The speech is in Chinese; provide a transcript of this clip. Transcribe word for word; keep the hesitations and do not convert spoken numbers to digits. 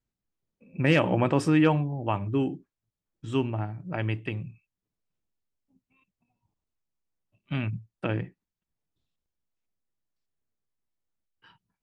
没有，我们都是用网络 Zoom 啊来 meeting。嗯，对。